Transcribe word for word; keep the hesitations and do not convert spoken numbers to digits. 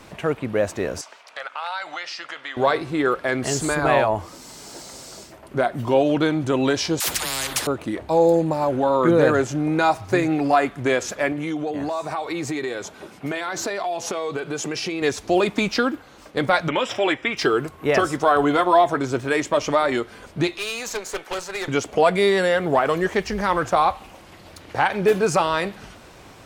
turkey breast is. And I wish you could be right here and, and smell, smell that golden, delicious fried turkey. Oh my word, Good. There is nothing like this, and you will yes. love how easy it is. May I say also that this machine is fully featured. In fact, the most fully featured yes. turkey fryer we've ever offered is a Today's Special Value. The ease and simplicity of just plugging it in right on your kitchen countertop. Patented design.